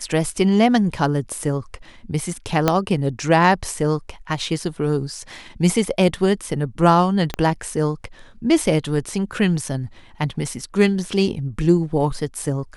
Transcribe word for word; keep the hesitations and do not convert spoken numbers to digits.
dressed in lemon-coloured silk, Missus Kellogg in a drab silk, ashes of rose, Missus Edwards in a brown and black silk, Miss Edwards in crimson, and Missus Grimsley in blue watered silk.